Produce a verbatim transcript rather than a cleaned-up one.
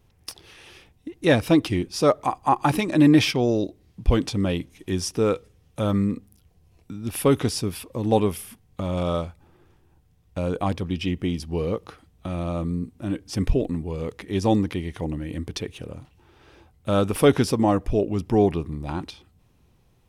Yeah, thank you. So I, I think an initial point to make is that um, the focus of a lot of uh, uh, I W G B's work, um, and it's important work, is on the gig economy in particular. Uh, the focus of my report was broader than that.